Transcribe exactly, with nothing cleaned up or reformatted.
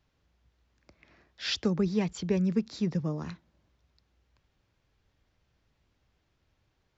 чтобы я тебя не выкидывала